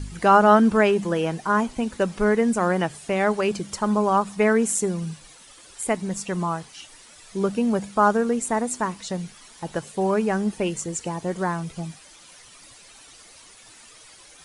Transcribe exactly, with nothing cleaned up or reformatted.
got on bravely, and I think the Burdens are in a fair way to tumble off very soon," said Mister March, looking with fatherly satisfaction at the four young faces gathered round him.